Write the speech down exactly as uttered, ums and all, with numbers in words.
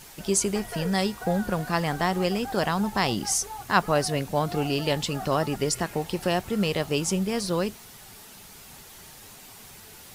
que se defina e cumpra um calendário eleitoral no país. Após o encontro, Lilian Tintori destacou que foi a primeira vez em dezoito